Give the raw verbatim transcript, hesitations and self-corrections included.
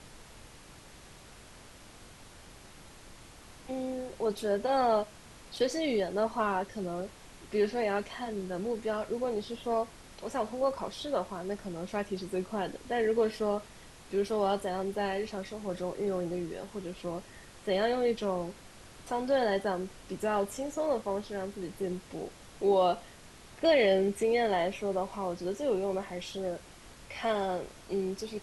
嗯，我觉得学习语言的话，可能比如说也要看你的目标。如果你是说我想通过考试的话，那可能刷题是最快的。但如果说，比如说我要怎样在日常生活中运用一个语言，或者说怎样用一种相对来讲比较轻松的方式让自己进步，我个人经验来说的话，我觉得最有用的还是看，嗯，就是